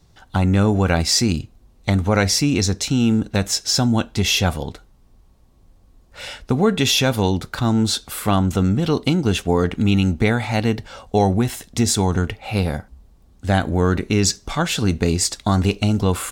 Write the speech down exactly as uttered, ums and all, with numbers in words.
I know what I see, and what I see is a team that's somewhat disheveled. The word disheveled comes from the Middle English word meaning bareheaded or with disordered hair. That word is partially based on the Anglo